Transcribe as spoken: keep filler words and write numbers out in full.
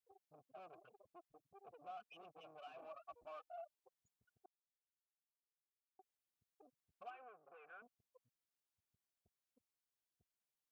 Not anything that I want a part of. When I was bigger,